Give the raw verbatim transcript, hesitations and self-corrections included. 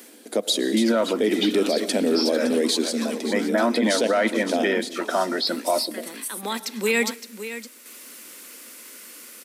the Cup Series. These obligations. We did like ten or eleven races in nineteen eighty. Make mounting a write-in bid for Congress impossible. And what weird, weird.